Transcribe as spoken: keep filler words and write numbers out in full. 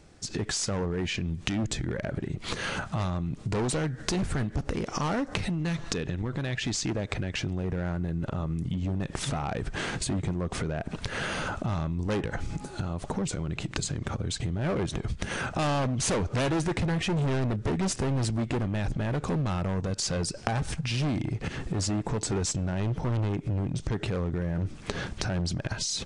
acceleration due to gravity. Um, those are different, but they are connected, and we're going to actually see that connection later on in um, Unit five, so you can look for that um, later. Uh, of course I want to keep the same color scheme, I always do. Um, so that is the connection here, and the biggest thing is we get a mathematical model that says F G is equal to this nine point eight newtons per kilogram times mass.